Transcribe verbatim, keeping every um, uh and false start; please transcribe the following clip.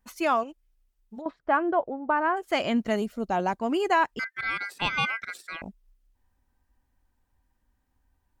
buscando un balance entre disfrutar la comida y